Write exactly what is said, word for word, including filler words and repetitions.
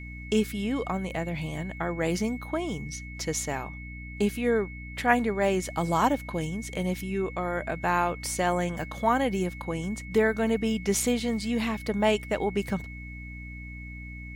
If you, on the other hand, are raising queens to sell, if you're trying to raise a lot of queens, and if you are about selling a quantity of queens, there are going to be decisions you have to make that will be complex.